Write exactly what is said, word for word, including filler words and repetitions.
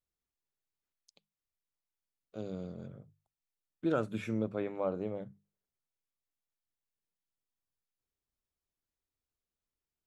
Ee, Biraz düşünme payım var değil mi?